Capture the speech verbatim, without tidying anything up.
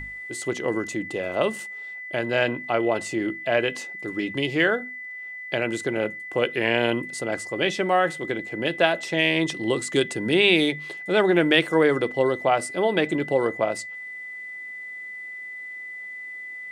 switch over to dev, and then I want to edit the README here. And I'm just going to put in some exclamation marks. We're going to commit that change. Looks good to me. And then we're going to make our way over to pull request, and we'll make a new pull request.